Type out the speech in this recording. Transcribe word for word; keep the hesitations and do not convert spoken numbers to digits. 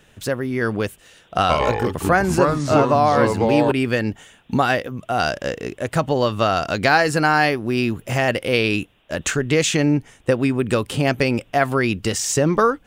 every year with uh, oh, a group of friends, friends of, of ours, of and we would even my uh, a couple of uh, guys and I we had a, a tradition that we would go camping every December.